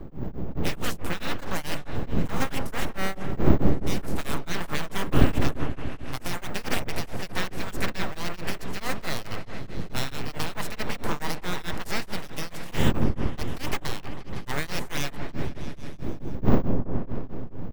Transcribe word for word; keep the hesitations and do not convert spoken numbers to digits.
It was primarily Tory Britain exile and Hunter Biden that they were doing because they thought he was going to be really good to deal with. And that was going to be political opposition against him. And think about it. Where is that?